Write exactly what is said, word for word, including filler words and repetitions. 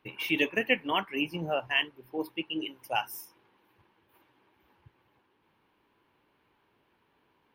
She regretted not raising her hand before speaking in class.